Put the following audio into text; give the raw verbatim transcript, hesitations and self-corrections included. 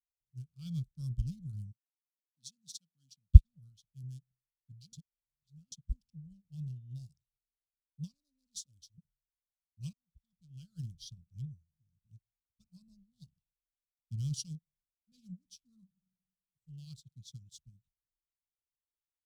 that I'm a firm believer in is in the separation of powers, and that the judge is not supposed to rule on the law, not on the legislation, not on the popularity of something, but on the law. You know, so, Megan, what's your philosophy, so to speak,